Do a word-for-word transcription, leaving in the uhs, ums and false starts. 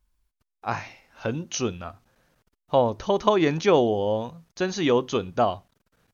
哎，很准啊！哦，偷偷研究我，真是有准到。